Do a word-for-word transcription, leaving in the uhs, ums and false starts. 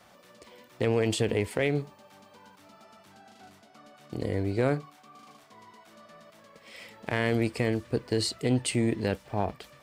Then we'll insert a frame. There we go. And we can put this into that part.